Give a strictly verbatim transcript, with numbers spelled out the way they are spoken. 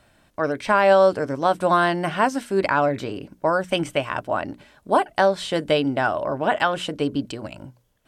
or their child or their loved one has a food allergy or thinks they have one, what else should they know or what else should they be doing?